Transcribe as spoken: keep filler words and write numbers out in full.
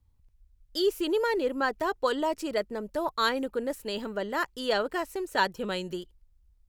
ఈ సినిమా నిర్మాత పొల్లాచి రత్నంతో ఆయనకున్న స్నేహం వల్ల ఈ అవకాశం సాధ్యమైంది.